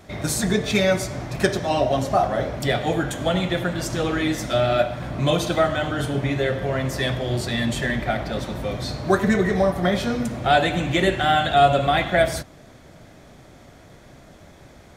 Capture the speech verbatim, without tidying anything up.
This is a good chance to catch them all at one spot, right? Yeah, over twenty different distilleries. Uh, most of our members will be there pouring samples and sharing cocktails with folks. Where can people get more information? Uh, they can get it on uh, the MyCraft